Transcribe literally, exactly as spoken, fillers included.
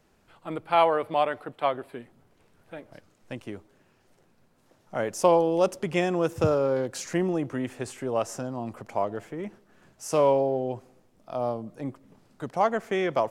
on the power of modern cryptography. Thanks. Right. Thank you. All right, so let's begin with an extremely brief history lesson on cryptography. So uh, in cryptography, about